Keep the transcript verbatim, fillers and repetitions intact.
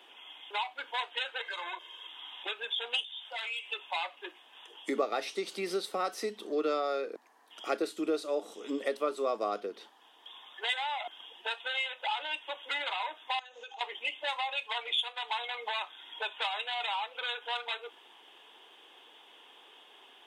nach wie vor sehr, sehr groß. Das ist für mich eigentlich das Fazit. Überrascht dich dieses Fazit oder hattest du das auch in etwa so erwartet? Naja, dass wir jetzt alle so früh rausfallen, das habe ich nicht erwartet, weil ich schon der Meinung war, dass der eine oder andere, sagen wir mal,